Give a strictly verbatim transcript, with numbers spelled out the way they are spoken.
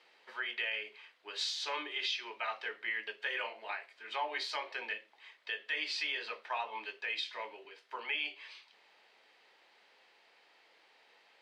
every day with some issue about their beard that they don't like. There's always something that, that they see as a problem that they struggle with. For me,